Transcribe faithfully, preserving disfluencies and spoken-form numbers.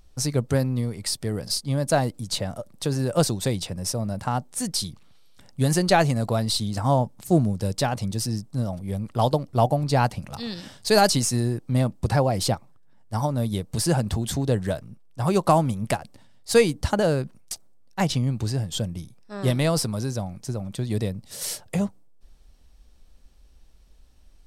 是一个 brand new experience， 因为在以前就是二十五岁以前的时候呢，他自己原生家庭的关系，然后父母的家庭就是那种原劳动劳工家庭啦、嗯，所以他其实没有不太外向，然后呢也不是很突出的人，然后又高敏感，所以他的爱情运不是很顺利、嗯，也没有什么这种这种就是有点哎呦。